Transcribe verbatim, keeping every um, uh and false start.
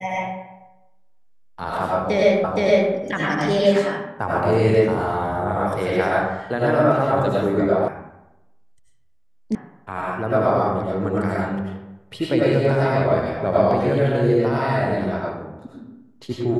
อ่าครับเดินเดินต่างประเทศค่ะต่างประเทศอ่าโอเคครับแล้วนั่นแบบถ้าเราจะคุยแบบอ่าแล้วแบบว่าอยากรู้เหมือนกันพี่ไปเที่ยวใต้บ่อยไหมแบบว่าไปเที่ยวทะเลใต้อะไรอย่างเงี้ยครับที่ภู